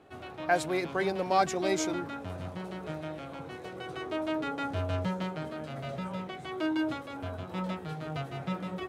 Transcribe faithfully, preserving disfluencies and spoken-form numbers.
as we bring in the modulation.